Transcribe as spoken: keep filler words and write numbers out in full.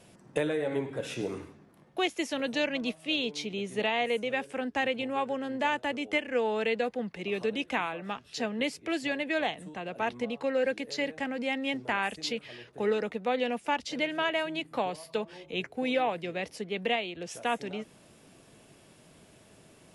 Questi sono giorni difficili, Israele deve affrontare di nuovo un'ondata di terrore, dopo un periodo di calma c'è un'esplosione violenta da parte di coloro che cercano di annientarci, coloro che vogliono farci del male a ogni costo e il cui odio verso gli ebrei e lo Stato di